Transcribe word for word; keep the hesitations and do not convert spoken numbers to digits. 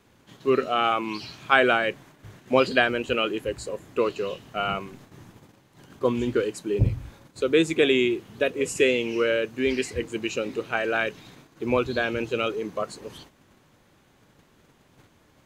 pour um, highlight multidimensional effects of torture, um, comme niñ ko explainer. So basically, that is saying we're doing this exhibition to highlight the multidimensional impacts of